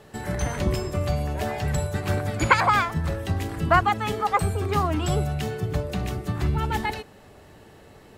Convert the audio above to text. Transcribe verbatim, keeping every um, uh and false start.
Babatuin ko kasi si Julie.